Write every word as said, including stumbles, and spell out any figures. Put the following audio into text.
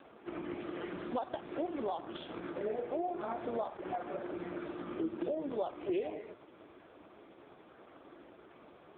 Bota um bloco. Um bloco. Um bloco.